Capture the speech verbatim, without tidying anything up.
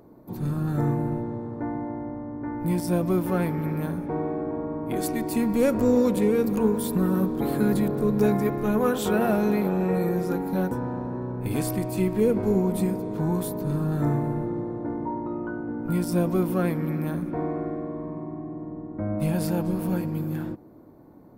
Не забывай меня. Если тебе будет грустно, приходи туда, где провожали мы закат. Если тебе будет пусто, не забывай меня. Не забывай меня.